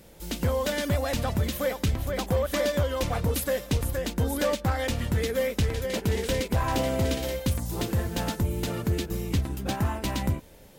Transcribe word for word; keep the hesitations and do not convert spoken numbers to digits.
Yo reme ouais t'en privé, ton côté yo yo pas posté, pour yo paraît pipéré, pipéré.